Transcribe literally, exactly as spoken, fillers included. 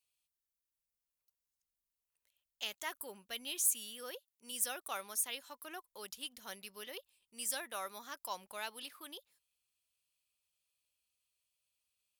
এটা কোম্পানীৰ চি ই অ'ই নিজৰ কৰ্মচাৰীসকলক অধিক ধন দিবলৈ নিজৰ দৰমহা কম কৰা বুলি শুনি